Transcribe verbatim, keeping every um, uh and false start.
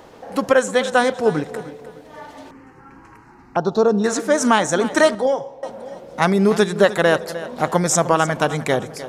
do presidente da República. A doutora Nise fez mais, ela entregou a minuta de decreto à Comissão Parlamentar de Inquérito.